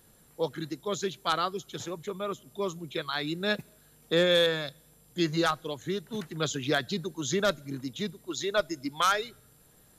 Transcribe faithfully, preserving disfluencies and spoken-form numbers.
Ο κριτικός έχει παράδοση και σε όποιο μέρος του κόσμου και να είναι, ε, τη διατροφή του, τη μεσογειακή του κουζίνα, την κριτική του κουζίνα, την τιμάει